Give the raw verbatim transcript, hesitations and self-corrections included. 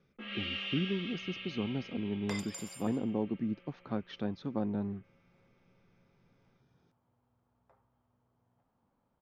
Im Frühling ist es besonders angenehm, durch das Weinanbaugebiet auf Kalkstein zu wandern.